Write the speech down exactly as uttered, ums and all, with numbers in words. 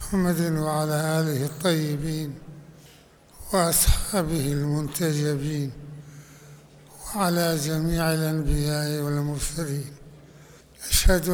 محمد وعلى آله الطيبين وأصحابه المنتجبين وعلى جميع الأنبياء والمرسلين. أشهد